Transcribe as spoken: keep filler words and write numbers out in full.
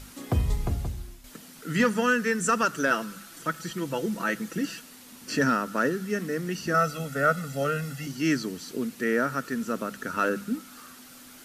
Wir wollen den Sabbat lernen. Fragt sich nur, warum eigentlich? Tja, weil wir nämlich ja so werden wollen wie Jesus. Und der hat den Sabbat gehalten